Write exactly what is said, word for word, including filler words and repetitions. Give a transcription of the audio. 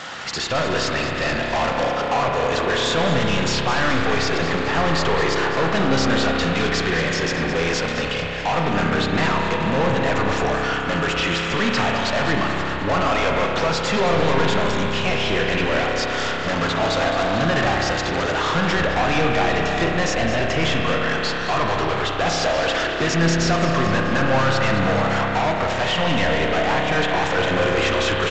To start listening, then Audible. Audible is where so many inspiring voices and compelling stories open listeners up to new experiences and ways of thinking. Audible members now get more than ever before. Members choose three titles every month, one audiobook plus two Audible originals that you can't hear anywhere else. Members also have unlimited access to more than one hundred audio-guided fitness and meditation programs. Audible delivers bestsellers, business, self-improvement, memoirs, and more, all professionally narrated by actors, authors, and motivational superstars.